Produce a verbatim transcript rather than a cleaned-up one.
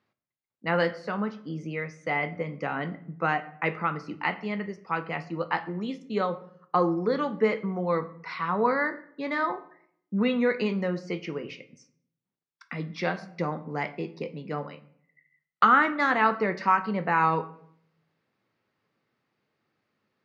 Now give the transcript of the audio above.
Now, that's so much easier said than done, but I promise you, at the end of this podcast, you will at least feel a little bit more power, you know, when you're in those situations. I just don't let it get me going. I'm not out there talking about